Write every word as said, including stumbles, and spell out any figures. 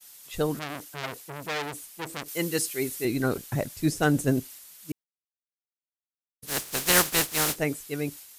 children uh, in various different industries. You know, I have two sons in the business, so they're busy on Thanksgiving.